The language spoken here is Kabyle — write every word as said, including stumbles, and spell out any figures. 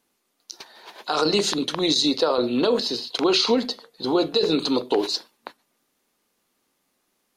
Aɣlif n twizi taɣelnawt d twacult d waddad n tmeṭṭut.